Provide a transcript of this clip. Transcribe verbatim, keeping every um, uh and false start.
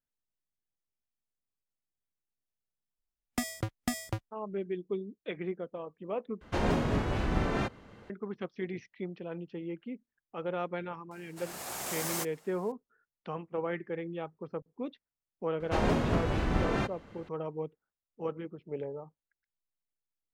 हाँ, मैं बिल्कुल एग्री करता हूँ आपकी बात, क्योंकि गवर्नमेंट को भी सब्सिडी स्कीम चलानी चाहिए कि अगर आप है ना हमारे अंडर ट्रेनिंग लेते हो तो हम प्रोवाइड करेंगे आपको सब कुछ। और अगर आप अच्छा सीख जाओ तो आपको थोड़ा बहुत और भी कुछ मिलेगा।